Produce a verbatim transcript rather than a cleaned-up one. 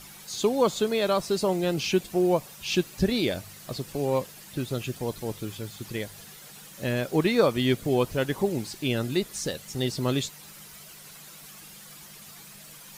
Så summeras säsongen tjugotvå tjugotre, alltså tjugohundratjugotvå tjugohundratjugotre. Eh, och det gör vi ju på traditionsenligt sätt. Ni som har lyssnat